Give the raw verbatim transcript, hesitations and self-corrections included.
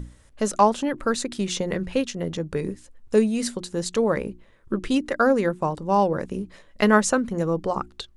His alternate persecution and patronage of Booth, though useful to the story, repeat the earlier fault of Allworthy, and are something of a blot.